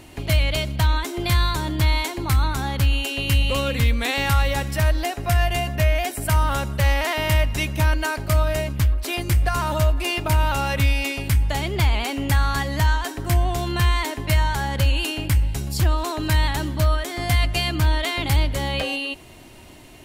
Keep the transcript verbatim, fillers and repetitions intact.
तेरे तान्या ने मारी। गोरी में आया चल परदेसा ते, दिखा ना कोई चिंता होगी भारी। तने ना लागू मैं प्यारी, छो मैं बोल के मरण गई।